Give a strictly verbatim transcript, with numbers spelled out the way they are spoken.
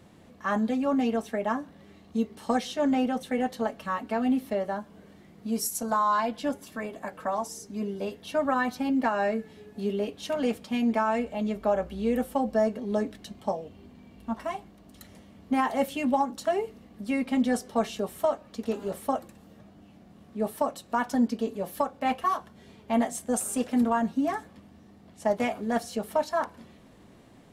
under your needle threader. You push your needle threader till it can't go any further. You slide your thread across, you let your right hand go, you let your left hand go, and you've got a beautiful big loop to pull. Okay? Now if you want to, you can just push your foot to get your foot, your foot button to get your foot back up, and it's the second one here. So that lifts your foot up.